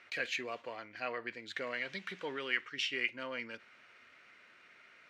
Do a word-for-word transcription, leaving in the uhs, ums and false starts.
catch you up on how everything's going. I think people really appreciate knowing that